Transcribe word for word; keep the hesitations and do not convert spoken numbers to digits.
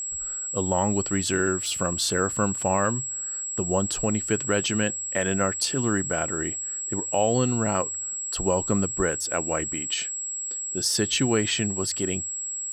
along with reserves from Seraphim Farm, the one hundred twenty-fifth Regiment, and an artillery battery. They were all en route to welcome the Brits at White Beach. The situation was getting